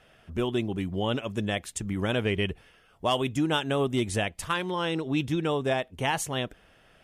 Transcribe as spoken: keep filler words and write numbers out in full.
The building will be one of the next to be renovated. While we do not know the exact timeline, we do know that Gaslamp